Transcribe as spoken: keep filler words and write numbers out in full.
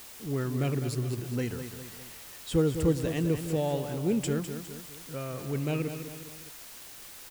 where Maghrib is a little bit later. Sort of towards the end of fall and winter, uh, when Maghrib